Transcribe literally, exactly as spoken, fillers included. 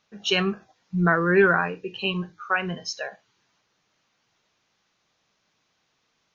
Jim Marurai became Prime Minister.